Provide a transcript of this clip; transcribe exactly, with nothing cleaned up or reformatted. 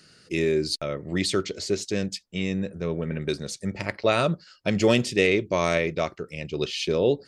is a research assistant in the Women in Business Impact Lab. I'm joined today by Doctor Angela Schill,